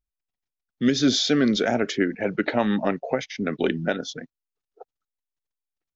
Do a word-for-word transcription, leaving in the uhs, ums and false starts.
Missus Simmons' attitude had become unquestionably menacing.